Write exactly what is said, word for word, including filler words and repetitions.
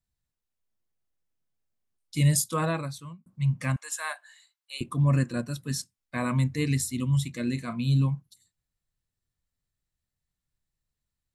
Tienes toda la razón, me encanta esa, eh, como retratas pues claramente el estilo musical de Camilo.